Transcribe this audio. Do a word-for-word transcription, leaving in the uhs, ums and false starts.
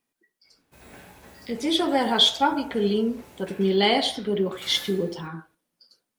It is alwer hast twa wiken lyn dat ik myn lêste berjochtje stjoerd ha.